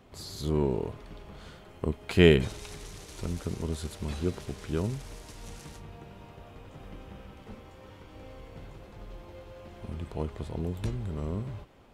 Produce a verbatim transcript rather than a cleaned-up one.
So. Okay. Dann könnten wir das jetzt mal hier probieren. Die brauche ich bloß andersrum, genau.